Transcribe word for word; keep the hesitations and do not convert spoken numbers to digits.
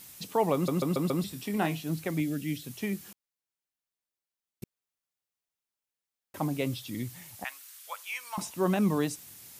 This problem to two nations can be reduced to two come against you. And what you must remember is